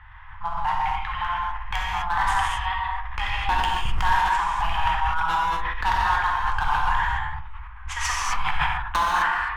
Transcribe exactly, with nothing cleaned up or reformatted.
membanting tulang dan memeras ringan dari pagi kita sampai larut malam karena takut kelaparan. Sesungguhnya aman